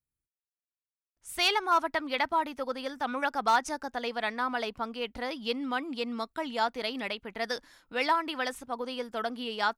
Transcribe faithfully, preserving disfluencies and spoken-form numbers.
சேலம் மாவட்டம் எடப்பாடி தொகுதியில் தமிழக பாஜக தலைவர் அண்ணாமலை பங்கேற்ற என் மண் என் மக்கள் யாத்திரை நடைபெற்றது. வெள்ளாண்டி வலசு பகுதியில் தொடங்கிய யாத்திரை